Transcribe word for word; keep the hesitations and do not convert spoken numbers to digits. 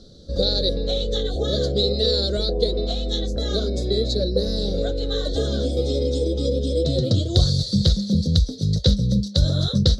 Party. Ain't gonna watch me now, rockin'. Ain't gonna stop. Gone spiritual now. Rockin' my love. Get it, get it, get it, get it, get it, get it, get it, what? Uh-huh.